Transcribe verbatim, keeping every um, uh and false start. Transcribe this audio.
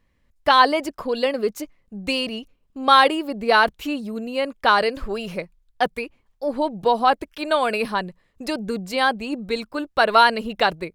College ਖੋਲ੍ਹਣ ਵਿੱਚ ਦੇਰੀ ਮਾੜੀ ਵਿਦਿਆਰਥੀ ਯੂਨੀਅਨ ਕਾਰਨ ਹੋਈ ਹੈ ਅਤੇ ਉਹ ਬਹੁਤ ਘਿਣਾਉਣੇ ਹਨ ਜੋ ਦੂਜਿਆਂ ਦੀ ਬਿਲਕੁਲ ਪਰਵਾਹ ਨਹੀਂ ਕਰਦੇ।